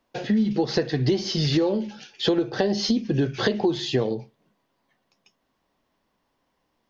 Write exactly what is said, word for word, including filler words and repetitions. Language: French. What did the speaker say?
J'appuie pour cette décision sur le principe de précaution.